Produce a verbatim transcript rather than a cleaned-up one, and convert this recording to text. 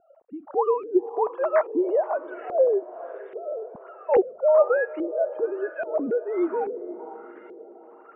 die Kollegentherapie anstellt. Aufgabe dieser Bewegung.